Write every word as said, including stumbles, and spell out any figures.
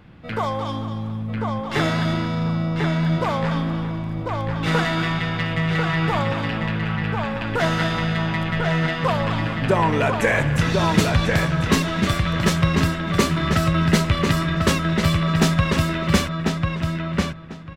Dans la tête, dans la tête.